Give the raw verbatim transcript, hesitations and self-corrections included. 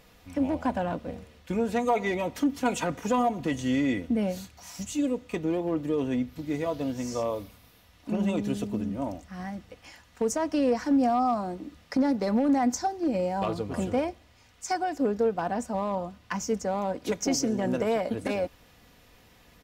행복하더라고요. 어. 드는 생각이 그냥 튼튼하게 잘 포장하면 되지. 네. 굳이 그렇게 노력을 들여서 이쁘게 해야 되는 생각, 그런 음. 생각이 들었었거든요. 아, 네. 보자기 하면 그냥 네모난 천이에요. 맞아, 맞아. 근데 책을 돌돌 말아서 아시죠? 육십, 칠십 년대. 네.